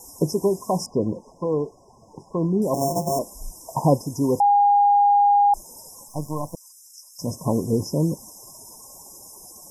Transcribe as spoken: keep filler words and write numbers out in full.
It's a great question. For for me, a lot of that had to do with I grew up in a congregation.